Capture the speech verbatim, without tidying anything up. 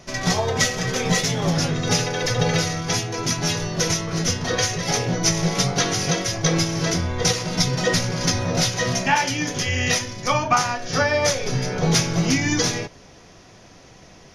Now you can go by train.